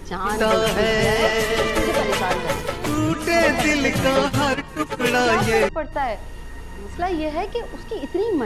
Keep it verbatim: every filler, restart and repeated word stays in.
चांद टूटे दिल का हर टुकड़ा ये पड़ता है। मसला ये है कि उसकी इतनी